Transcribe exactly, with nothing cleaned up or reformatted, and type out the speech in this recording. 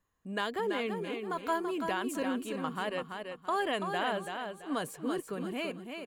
ناگالینڈ میں مقامی ڈانسروں کی مہارت اور انداز مسحور کن ہے۔